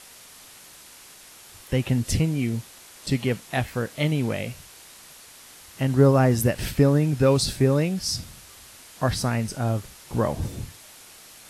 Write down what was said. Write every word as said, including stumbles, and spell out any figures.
they continue to give effort anyway and realize that feeling those feelings are signs of growth.